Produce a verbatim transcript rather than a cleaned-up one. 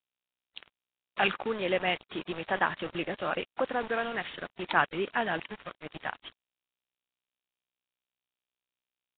Alcuni elementi di metadati obbligatori potrebbero non essere applicabili ad altre forme di dati.